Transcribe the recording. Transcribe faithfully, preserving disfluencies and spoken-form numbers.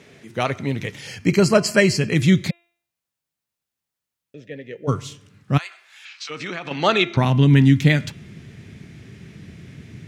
You've got to communicate. Because let's face it, if you can't, it's going to get worse, right? So if you have a money problem and you can't